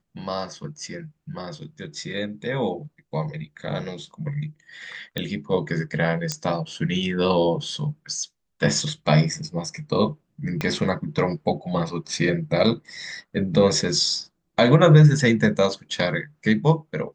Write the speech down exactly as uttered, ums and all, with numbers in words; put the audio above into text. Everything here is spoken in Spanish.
más, occiden- más de Occidente o tipo americanos, como el, el hip hop que se crea en Estados Unidos o pues, de esos países más que todo, en que es una cultura un poco más occidental. Entonces, algunas veces he intentado escuchar K-pop, pero